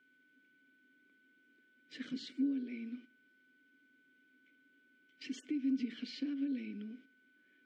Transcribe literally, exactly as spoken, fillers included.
שחשבו עלינו, שסטיבן ג'י חשב עלינו,